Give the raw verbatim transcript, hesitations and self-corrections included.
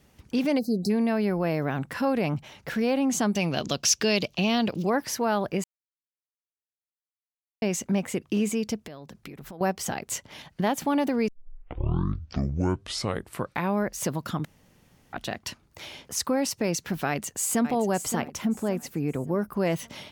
Even if you do know your way around coding, creating something that looks good and works well is makes it easy to build beautiful websites. That's one of the reasons the website for our civil company project. Squarespace provides simple website templates for you to work with.